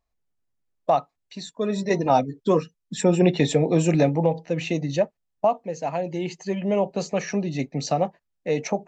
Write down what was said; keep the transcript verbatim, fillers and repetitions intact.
Bak, psikoloji dedin abi. Dur, sözünü kesiyorum. Özür dilerim. Bu noktada bir şey diyeceğim. Bak mesela hani değiştirebilme noktasında şunu diyecektim sana. Ee, çok